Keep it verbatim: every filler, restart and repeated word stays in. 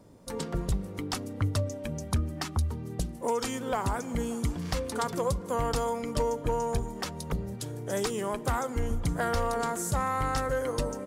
orí làání ká tó tọrọ ń gbogbo ẹ̀yin ọ̀tá mi ẹ rọra sáré o.